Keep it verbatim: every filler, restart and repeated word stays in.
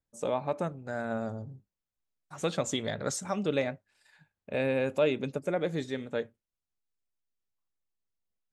صراحة آه، ما حصلش نصيب يعني، بس الحمد لله يعني. آه، طيب انت بتلعب ايه في الجيم طيب؟